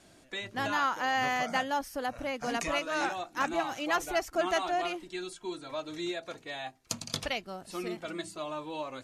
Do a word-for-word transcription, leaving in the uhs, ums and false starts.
No, no, eh, Dall'Osso, la prego, la prego. Io, Abbiamo no, i guarda, nostri ascoltatori. No, no, guarda, ti chiedo scusa, vado via perché prego, sono sì. in permesso da lavoro.